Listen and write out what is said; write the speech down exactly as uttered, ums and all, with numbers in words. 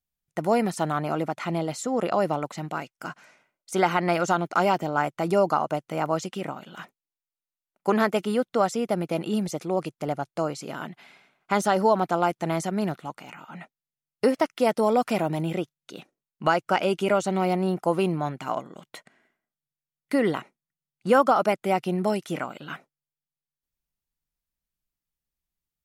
että voimasanani olivat hänelle suuri oivalluksen paikka, sillä hän ei osannut ajatella, että joogaopettaja voisi kiroilla. Kun hän teki juttua siitä, miten ihmiset luokittelevat toisiaan, hän sai huomata laittaneensa minut lokeroon. Yhtäkkiä tuo lokero meni rikki, vaikka ei kirosanoja niin kovin monta ollut. Kyllä, joogaopettajakin voi kiroilla.